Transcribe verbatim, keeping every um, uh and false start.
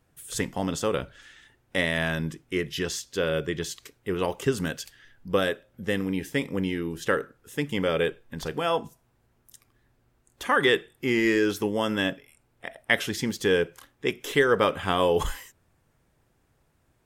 Saint Paul, Minnesota. And it just, uh, they just, it was all kismet. But then when you think, when you start thinking about it, it's like, well, Target is the one that actually seems to, they care about how